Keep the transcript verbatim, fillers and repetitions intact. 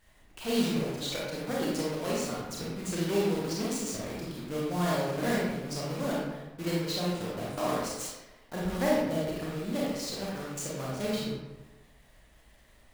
Occasionally constructing ready-to wastelands when considered all that was necessary to keep the wild Americans on the run within the shelter of their forests, and prevent their becoming a menace to the current civilization.